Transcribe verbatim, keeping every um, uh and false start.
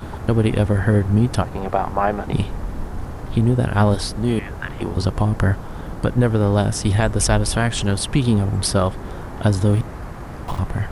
Nobody ever heard me talking about my money. He knew that Alice knew that he was a pauper, but nevertheless he had the satisfaction of speaking of himself as though he was a pauper.